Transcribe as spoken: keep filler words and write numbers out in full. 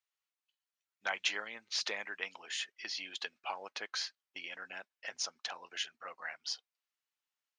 Nigerian Standard English is used in politics, the Internet, and some television programs.